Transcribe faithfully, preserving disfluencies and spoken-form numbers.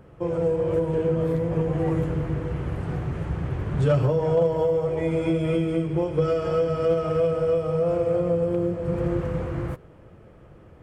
जहानी बुबा